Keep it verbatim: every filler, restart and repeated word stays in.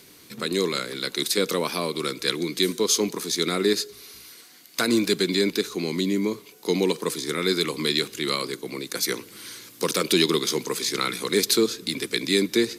española en la que usted ha trabajado durante algún tiempo son profesionales tan independientes como mínimo como los profesionales de los medios privados de comunicación. Por tanto, yo creo que son profesionales honestos, independientes